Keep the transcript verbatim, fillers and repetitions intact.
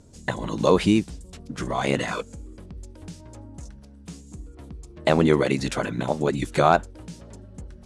And on a low heat, dry it out. And when you're ready to try to mount what you've got,